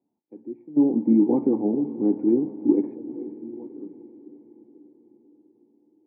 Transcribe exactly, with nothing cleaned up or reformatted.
Additional dewater holes were drilled to accelerate dewater.